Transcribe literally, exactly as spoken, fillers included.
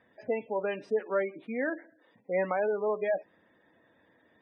tank will then sit right here, and my other little gas